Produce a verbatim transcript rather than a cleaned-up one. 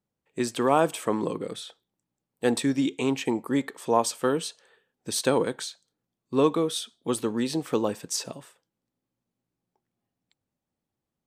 is derived from logos, and to the ancient Greek philosophers, the Stoics, logos was the reason for life itself.